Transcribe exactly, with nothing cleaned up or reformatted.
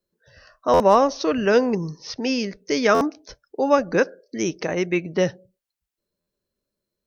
Han var så løgn, smilte jamt og var godt lika i bygde.